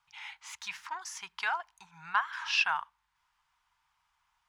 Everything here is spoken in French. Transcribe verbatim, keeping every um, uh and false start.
Ce qu'ils font, c'est qu'ils marchent